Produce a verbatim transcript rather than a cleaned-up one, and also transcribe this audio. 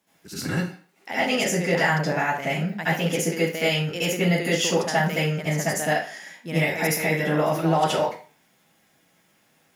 isn't it? I think it's a good and a bad thing. I think it's a good thing. It's been a good short-term thing in the sense that, you know, post-COVID, a lot of large